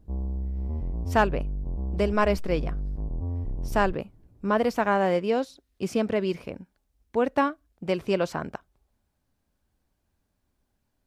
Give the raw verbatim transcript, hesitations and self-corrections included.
Salve, del mar estrella. Salve, Madre Sagrada de Dios y siempre Virgen, puerta del cielo santa.